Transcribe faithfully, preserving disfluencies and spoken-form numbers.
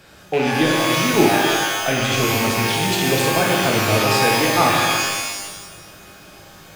Olivier Giroud, a już dzisiaj o dwunasta trzydzieści losowanie kalendarza Serie A.